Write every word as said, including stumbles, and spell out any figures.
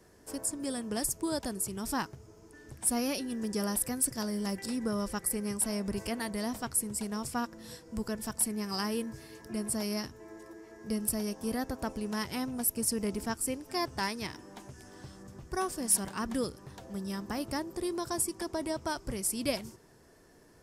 covid sembilan belas buatan Sinovac. Saya ingin menjelaskan sekali lagi bahwa vaksin yang saya berikan adalah vaksin Sinovac, bukan vaksin yang lain. Dan saya dan saya kira tetap lima M meski sudah divaksin, katanya. Profesor Abdul menyampaikan terima kasih kepada Pak Presiden